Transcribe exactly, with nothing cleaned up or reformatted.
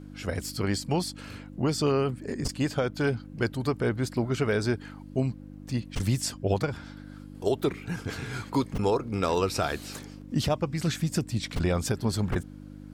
Schweiz Tourismus. Also, es geht heute, weil du dabei bist, logischerweise um die Schweiz, oder? Oder? Guten Morgen allerseits. Ich habe ein bisschen Schweizerdeutsch gelernt seit unserem